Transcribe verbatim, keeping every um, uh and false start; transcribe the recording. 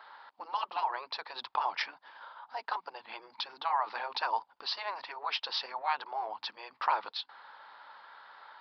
When Lord Loring took his departure, I accompanied him to the door of the hotel, perceiving that he wished to say a word more to me in private.